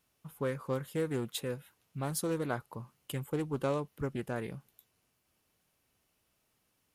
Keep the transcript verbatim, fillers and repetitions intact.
Fue Jorge Deuchef Manso de Velasco, quien fue diputado propietario.